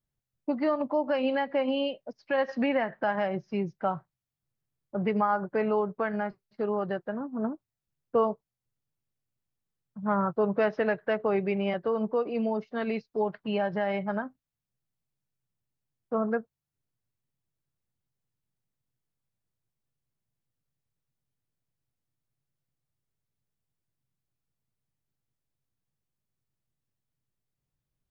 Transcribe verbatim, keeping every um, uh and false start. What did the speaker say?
क्योंकि उनको कहीं ना कहीं स्ट्रेस भी रहता है इस चीज का, और दिमाग पे लोड पड़ना शुरू हो जाता है ना, है ना। तो हाँ, तो उनको ऐसे लगता है कोई भी नहीं है, तो उनको इमोशनली सपोर्ट किया जाए, है ना। तो मतलब